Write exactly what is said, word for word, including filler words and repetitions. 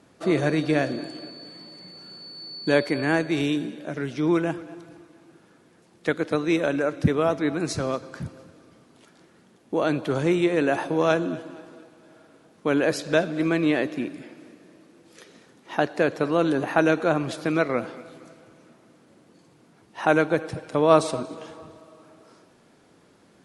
فيها رجال، لكن هذه الرجولة تقتضي الارتباط بمن سواك، وأن تهيئ الأحوال والأسباب لمن يأتي حتى تظل الحلقة مستمرة، حلقة تواصل.